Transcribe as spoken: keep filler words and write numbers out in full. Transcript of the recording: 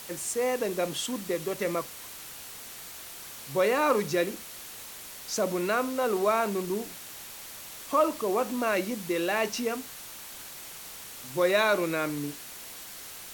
seeɗa ngam sudde dote makko boyaaru jali sabu namnal waandu ndu holko watma yidde laaciyam boyaaru namni